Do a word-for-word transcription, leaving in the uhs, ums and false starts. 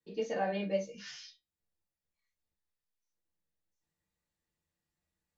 Hay que cerrar mil veces.